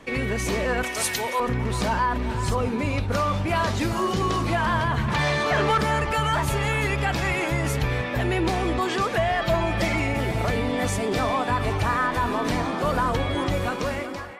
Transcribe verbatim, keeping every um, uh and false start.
El desierto es por cruzar, soy mi propia lluvia. Y al borrar cada cicatriz de mi mundo yo bebo en ti. Reina y señora de cada momento, la única dueña.